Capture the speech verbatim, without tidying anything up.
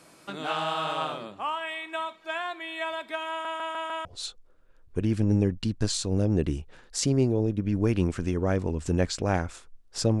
But even in their deepest solemnity, seeming only to be waiting for the arrival of the next laugh, some